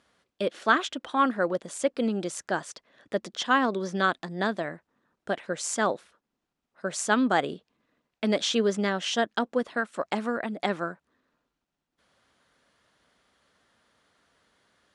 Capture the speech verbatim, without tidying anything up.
It flashed upon her with a sickening disgust that the child was not another, but herself, her somebody, and that she was now shut up with her forever and ever.